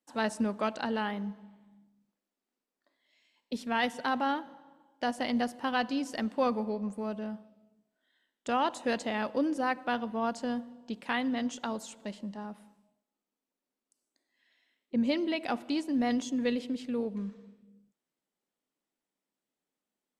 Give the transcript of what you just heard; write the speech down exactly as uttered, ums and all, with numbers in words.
Das weiß nur Gott allein. Ich weiß aber, dass er in das Paradies emporgehoben wurde. Dort hörte er unsagbare Worte, die kein Mensch aussprechen darf. Im Hinblick auf diesen Menschen will ich mich loben.